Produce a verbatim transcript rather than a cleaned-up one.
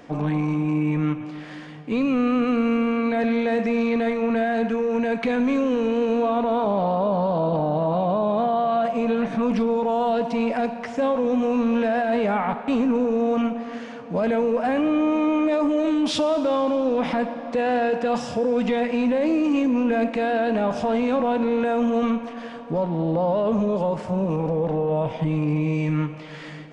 إن الذين ينادونك من وراء الحجرات أكثرهم لا يعقلون ولو أنهم صبروا حتى تخرج إليهم لكان خيرا لهم والله غفور رحيم.